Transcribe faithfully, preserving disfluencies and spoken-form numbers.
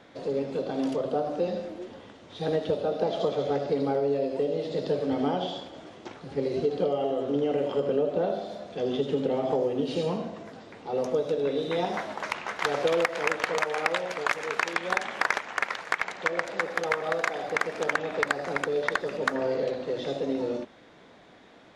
Este evento tan importante, se han hecho tantas cosas aquí en Marbella de tenis, que esta es una más. Felicito a los niños recogepelotas, que habéis hecho un trabajo buenísimo, a los jueces de línea y a todos los que habéis colaborado, jueces de silla, todos los que habéis colaborado para que este torneo tenga tanto éxito como el que se ha tenido.